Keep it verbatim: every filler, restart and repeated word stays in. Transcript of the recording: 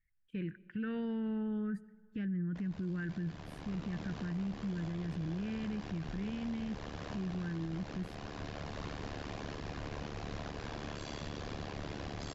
que el clutch, que al mismo tiempo igual pues que sea capaz de que vaya y acelere, que frene, que igual pues